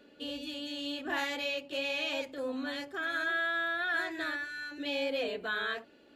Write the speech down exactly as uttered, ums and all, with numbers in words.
जी भर के तुम खाना मेरे बाकी